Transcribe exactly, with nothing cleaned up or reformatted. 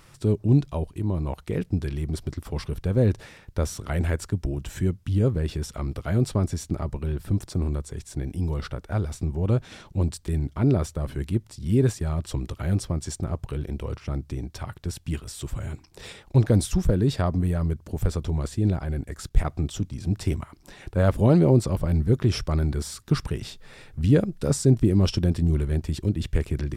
und auch immer noch geltende Lebensmittelvorschrift der Welt, das Reinheitsgebot für Bier, welches am dreiundzwanzigsten April fünfzehnhundertsechzehn in Ingolstadt erlassen wurde und den Anlass dafür gibt, jedes Jahr zum dreiundzwanzigsten April in Deutschland den Tag des Bieres zu feiern. Und ganz zufällig haben wir ja mit Professor Thomas Jehnle einen Experten zu diesem Thema. Daher freuen wir uns auf ein wirklich spannendes Gespräch. Wir, das sind wie immer Studentin Jule Wentich und ich, Per Kittel.